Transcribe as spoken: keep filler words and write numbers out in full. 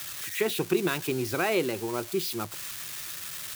successo prima anche in Israele con un'altissima